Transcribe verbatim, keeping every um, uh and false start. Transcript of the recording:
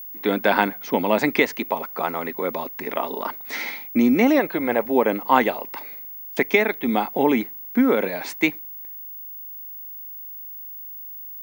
liittyen tähän suomalaisen keskipalkkaan noin niin kuin ebalttiin rallaan, niin neljänkymmenen vuoden ajalta se kertymä oli pyöreästi